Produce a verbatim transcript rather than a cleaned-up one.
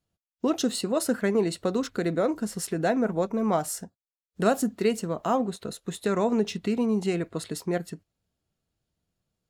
Лучше всего сохранились подушка ребенка со следами рвотной массы. двадцать третьего августа, спустя ровно четыре недели после смерти